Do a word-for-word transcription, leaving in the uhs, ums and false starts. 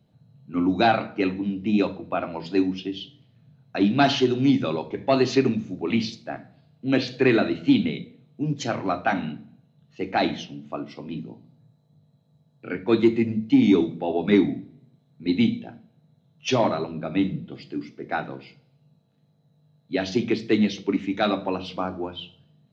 No lugar que algún día ocuparan os deuses, a imaxe dun ídolo que pode ser un futbolista, unha estrela de cine, un charlatán, cecais un falso amigo. Recóllete en ti, ou pobo meu, medita, chora longamente os teus pecados, e así que esteñes purificado polas vaguas,